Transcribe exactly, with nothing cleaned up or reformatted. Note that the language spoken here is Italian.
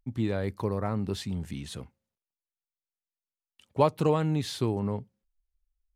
limpida e colorandosi in viso. Quattro anni sono